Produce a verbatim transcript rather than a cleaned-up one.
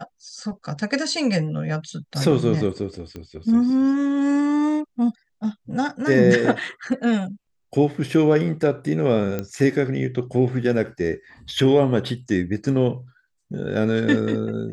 そっか、武田信玄のやつってあるそうそうそよね。うそうそうそうそううそうそう。ーん。あ、あな、なんだ。で、うん。甲府昭和インターっていうのは、正確に言うと甲府じゃなくて、昭和町っていう別の、あの、